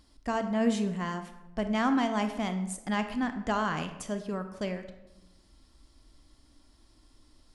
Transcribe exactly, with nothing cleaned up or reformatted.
God knows you have, but now my life ends, and I cannot die till you are cleared.